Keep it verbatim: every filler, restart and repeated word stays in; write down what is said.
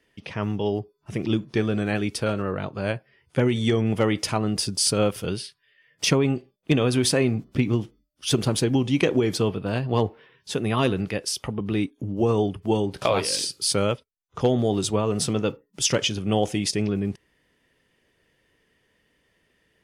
Campbell, I think Luke Dillon and Ellie Turner are out there. Very young, very talented surfers. Showing, you know, as we were saying, people sometimes say, well, do you get waves over there? Well, certainly Ireland gets probably world, world-class oh, yeah. surf. Cornwall as well, and some of the stretches of northeast England. In-